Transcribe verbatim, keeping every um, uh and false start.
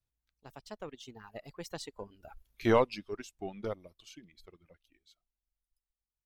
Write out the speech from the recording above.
La facciata originale è questa seconda, che oggi corrisponde al lato sinistro della chiesa.